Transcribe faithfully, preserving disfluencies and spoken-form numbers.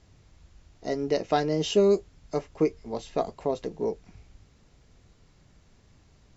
and that financial earthquake was felt across the globe